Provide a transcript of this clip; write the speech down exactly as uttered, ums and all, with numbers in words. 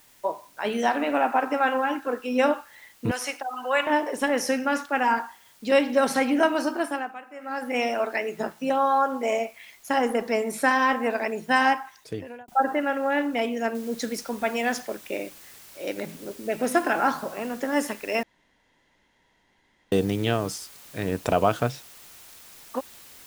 ayudarme con la parte manual porque yo no soy tan buena, ¿sabes? Soy más para... Yo os ayudo a vosotras a la parte más de organización, de, ¿sabes? De pensar, de organizar, sí. Pero la parte manual me ayudan mucho mis compañeras porque eh, me, me cuesta trabajo, ¿eh? No te vayas a creer. ¿De niños eh, trabajas?